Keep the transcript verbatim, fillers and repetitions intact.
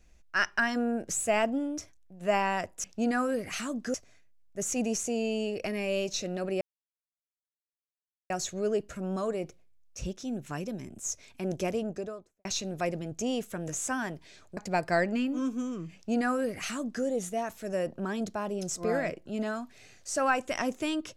I, I'm saddened that, you know, how good the C D C, N I H, and nobody else really promoted taking vitamins and getting good old-fashioned vitamin D from the sun. We talked about gardening. Mm-hmm. You know, how good is that for the mind, body, and spirit, right. you know? So I, th- I think